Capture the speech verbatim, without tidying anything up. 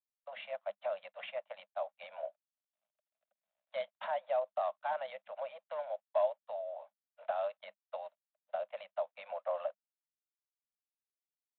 tu xe phải chờ giờ tu xe thì lịch tàu kế mù vậy hai giàu tỏ cá này chủ mỗi ít tu một bảo tù đợi chỉ tù đợi thì lịch tàu kế mù rồi lực